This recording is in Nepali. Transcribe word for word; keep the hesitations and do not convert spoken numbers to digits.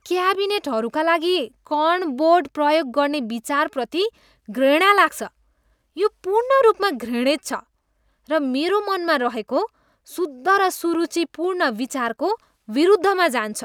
क्याबिनेटहरूका लागि कर्ण बोर्ड प्रयोग गर्ने विचारप्रति घृणा लाग्छ। यो पूर्ण रूपमा घृणित छ र मेरो मनमा रहेको शुद्ध र सुरुचिपूर्ण विचारको विरुद्धमा जान्छ।